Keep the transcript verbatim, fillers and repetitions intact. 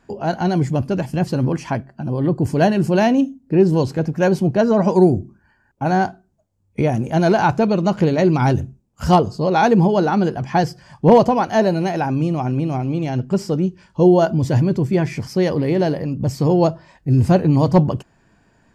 انا مش بمتدح في نفسي، انا ما بقولش حاجه، انا بقول لكم فلان الفلاني كريس فوس كاتب كتاب اسمه كذا، روحوا اقروه. انا يعني انا لا اعتبر ناقل العلم عالم خالص، هو العالم هو اللي عمل الابحاث، وهو طبعا قال انا ناقل عن مين وعن مين وعن مين، يعني القصه دي هو مساهمته فيها الشخصيه قليله، لان بس هو الفرق ان هو طبق